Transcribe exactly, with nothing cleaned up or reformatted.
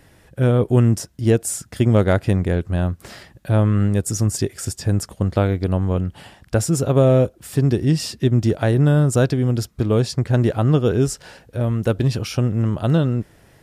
äh, und jetzt kriegen wir gar kein Geld mehr. Ähm, jetzt ist uns die Existenzgrundlage genommen worden. Das ist aber, finde ich, eben die eine Seite, wie man das beleuchten kann. Die andere ist, ähm, da bin ich auch schon in einem anderen